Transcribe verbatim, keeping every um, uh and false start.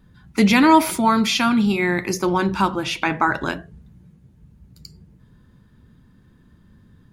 The general form shown here is the one published by Bartlett.